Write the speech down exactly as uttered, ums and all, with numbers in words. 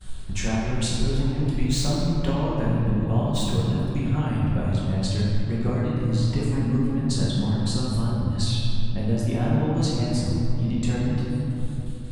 The traveler, supposing him to be some dog that had been lost or left behind by his master, regarded his different movements as marks of fondness, and as the animal was handsome, he determined